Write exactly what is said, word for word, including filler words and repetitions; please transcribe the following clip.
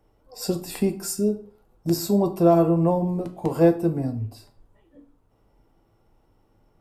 Certifique-se de soletrar o nome corretamente.